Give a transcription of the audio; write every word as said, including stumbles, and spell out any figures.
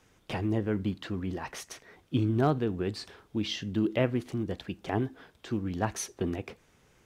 can never be too relaxed. In other words, we should do everything that we can to relax the neck